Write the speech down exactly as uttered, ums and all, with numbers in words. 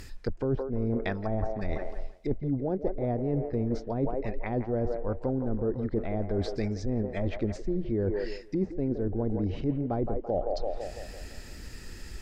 the first name and last name. If you want to add in things like an address or phone number, you can add those things in. As you can see here, these things are going to be hidden by default.